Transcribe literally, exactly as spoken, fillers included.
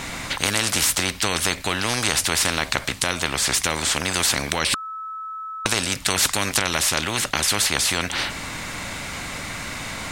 en el Distrito de Columbia, esto es en la capital de los Estados Unidos, en Washington. Delitos contra la salud, asociación